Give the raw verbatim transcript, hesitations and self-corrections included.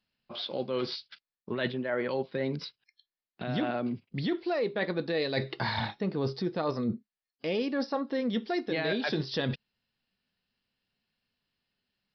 all those legendary old things. Um, you, you played back in the day, like I think it was two thousand eight or something. You played the yeah, Nations I, Championship.